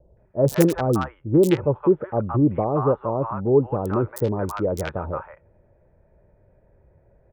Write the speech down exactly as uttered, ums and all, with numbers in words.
S M آئی یہ مخفف اب بھی بعض اوقات بول چال میں استعمال کیا جاتا ہے۔